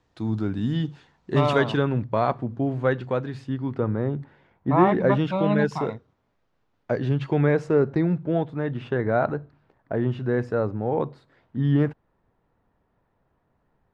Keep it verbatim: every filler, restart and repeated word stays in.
tudo ali. A gente vai Ah, tirando um papo, o povo vai de quadriciclo também. E ah, daí que a gente bacana, começa, cara. a gente começa, tem um ponto, né, de chegada. A gente desce as motos e entra